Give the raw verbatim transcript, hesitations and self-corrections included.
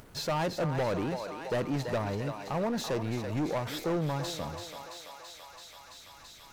inside a body that is dying, I want to say to you, you are still my son.